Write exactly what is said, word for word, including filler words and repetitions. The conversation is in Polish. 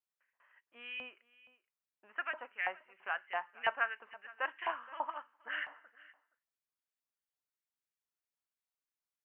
I zobacz, jaka jest inflacja. I naprawdę to wtedy starczało.